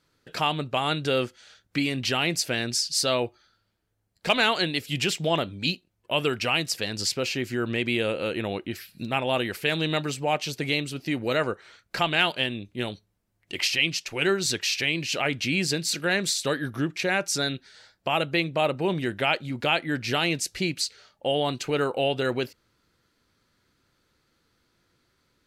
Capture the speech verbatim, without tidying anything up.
common bond of being Giants fans. So come out, and if you just want to meet other Giants fans, especially if you're maybe a, a you know, if not a lot of your family members watches the games with you, whatever, come out and, you know, exchange Twitters, exchange I Gs, Instagrams, start your group chats, and bada bing, bada boom, you got you got your Giants peeps all on Twitter, all there with